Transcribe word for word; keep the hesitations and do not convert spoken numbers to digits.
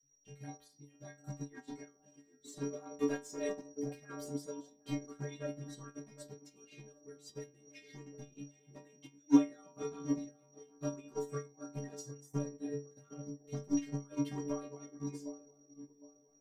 caps, you know, back a couple years ago. So uh, that said, the caps themselves do create, I think, sort of an expectation of where spending should be, and they do lay out uh, you know, a legal framework in essence that, that um, people try to abide by, or at least